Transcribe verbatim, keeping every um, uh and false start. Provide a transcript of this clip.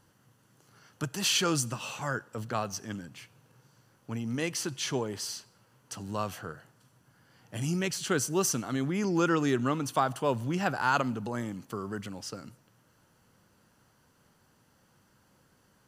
But this shows the heart of God's image when he makes a choice to love her. And he makes a choice. Listen, I mean, we literally, in Romans five twelve, we have Adam to blame for original sin.